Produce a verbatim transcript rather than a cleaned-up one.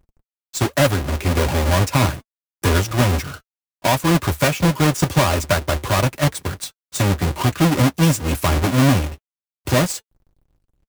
so everyone can go home on time. There's Grainger, offering professional-grade supplies backed by product experts, so you can quickly and easily find what you need. Plus,